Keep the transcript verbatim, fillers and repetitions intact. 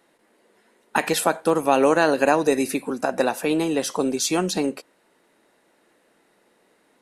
Aquest factor valora el grau de dificultat de la feina i les condicions en què